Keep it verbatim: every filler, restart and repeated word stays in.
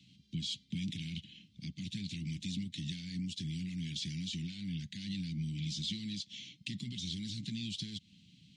pues pueden crear, aparte del traumatismo que ya hemos tenido en la Universidad Nacional, en la calle, en las movilizaciones. ¿Qué conversaciones han tenido ustedes?